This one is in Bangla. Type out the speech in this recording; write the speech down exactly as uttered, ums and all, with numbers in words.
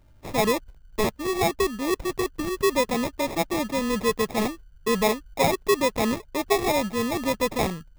স্বরূপ আপনি হয়তো দুই থেকে তিনটি দোকানে পোশাকের জন্য যেতে চান এবং কয়েকটি দোকানে উপহারের জন্য যেতে চান।